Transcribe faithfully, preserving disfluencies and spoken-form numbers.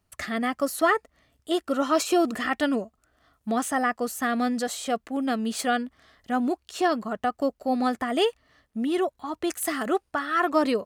खानाको स्वाद एक रहस्योद्घाटन हो, मसलाको सामञ्जस्यपूर्ण मिश्रण र मुख्य घटकको कोमलताले मेरो अपेक्षाहरू पार गऱ्यो।